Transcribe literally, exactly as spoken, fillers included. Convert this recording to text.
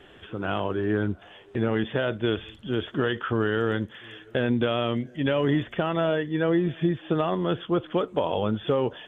personality, and you know he's had this this great career, and and um, you know he's kind of you know he's he's synonymous with football, and so